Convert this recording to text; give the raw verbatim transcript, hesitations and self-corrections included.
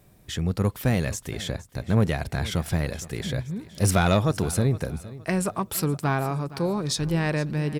És a motorok fejlesztése, tehát nem a gyártása, a fejlesztése. Ez vállalható szerinted? Ez abszolút vállalható, és a gyár ebbe egy